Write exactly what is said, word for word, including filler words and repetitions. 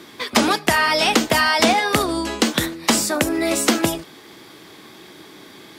Como dale, dale, ooh, so nice to meet.